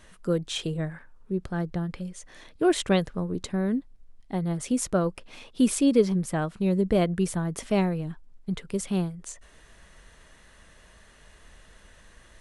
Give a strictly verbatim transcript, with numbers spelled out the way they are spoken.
good cheer," replied Dantes. "Your strength will return." And as he spoke, he seated himself near the bed beside Faria, and took his hands.